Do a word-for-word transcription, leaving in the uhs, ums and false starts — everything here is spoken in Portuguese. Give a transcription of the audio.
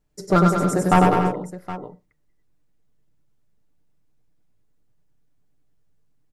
planos que você falou.